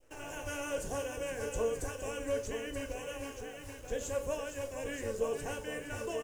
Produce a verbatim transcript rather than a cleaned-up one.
که شفای مریضات همین